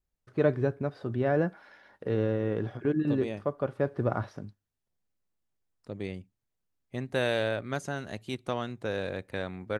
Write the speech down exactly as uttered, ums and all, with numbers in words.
تفكيرك ذات نفسه بيعلى. آه، الحلول اللي طبيعي. بتفكر فيها بتبقى احسن. طبيعي. انت مثلا اكيد طبعا انت كمبرمج